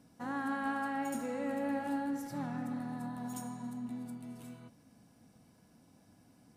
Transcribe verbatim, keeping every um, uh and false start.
I just turn